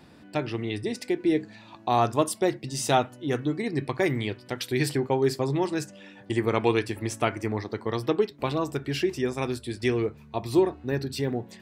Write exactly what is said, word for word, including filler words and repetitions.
Также у меня есть десять копеек, а двадцать пять, пятьдесят и одной гривны пока нет. Так что если у кого есть возможность, или вы работаете в местах, где можно такое раздобыть, пожалуйста, пишите, я с радостью сделаю обзор на эту тему.